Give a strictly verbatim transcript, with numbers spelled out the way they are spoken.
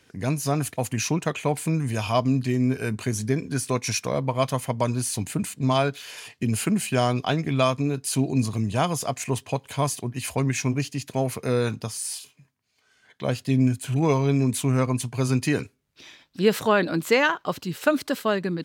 Ganz sanft auf die Schulter klopfen. Wir haben den äh, Präsidenten des Deutschen Steuerberaterverbandes zum fünften Mal in fünf Jahren eingeladen zu unserem Jahresabschluss-Podcast und ich freue mich schon richtig drauf, äh, das gleich den Zuhörerinnen und Zuhörern zu präsentieren. Wir freuen uns sehr auf die fünfte Folge mit